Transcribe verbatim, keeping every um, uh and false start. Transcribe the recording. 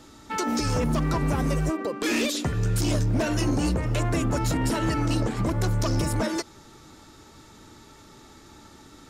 Fuck around like Uber, bitch. Dear Melanie, ain't they what you telling me? What the fuck is Melanie?